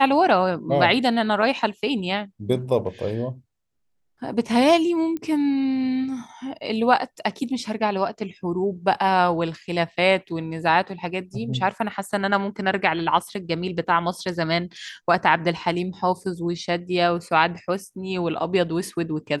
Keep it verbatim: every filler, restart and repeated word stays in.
لورا اه، بعيدا انا رايحة لفين يعني. بالضبط، ايوه. بتهيالي ممكن الوقت، اكيد مش هرجع لوقت الحروب بقى والخلافات والنزاعات والحاجات دي، مش مهم. عارفة. انا حاسة ان انا ممكن ارجع للعصر الجميل بتاع مصر زمان، وقت عبد الحليم حافظ وشادية وسعاد حسني والابيض واسود وكده.